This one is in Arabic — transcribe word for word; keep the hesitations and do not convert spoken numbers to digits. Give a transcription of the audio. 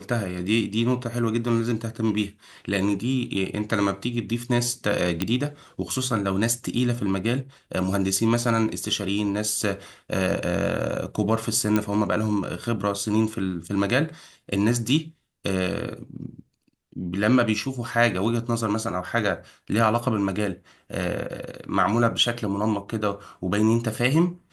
قلتها هي دي دي نقطة حلوة جدا لازم تهتم بيها. لأن دي انت لما بتيجي تضيف ناس ت- جديدة، وخصوصا لو ناس تقيلة في المجال، آه، مهندسين مثلا، استشاريين، ناس آه، آه، كبار في السن، فهم بقى لهم خبرة سنين في ال- في المجال. الناس دي آه، لما بيشوفوا حاجة وجهة نظر مثلا أو حاجة ليها علاقة بالمجال، آه، معمولة بشكل منمق كده وباين إن أنت فاهم،